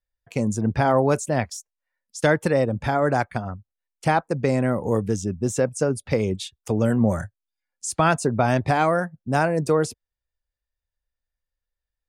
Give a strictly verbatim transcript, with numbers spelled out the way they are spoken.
And Empower what's next. Start today at empower dot com. Tap the banner or visit this episode's page to learn more. Sponsored by Empower, not an endorsement.